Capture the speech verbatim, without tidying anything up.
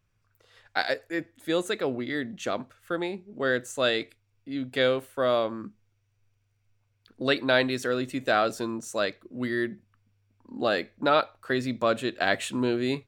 I, it feels like a weird jump for me, where it's like you go from late nineties, early two thousands, like weird, like not crazy budget action movie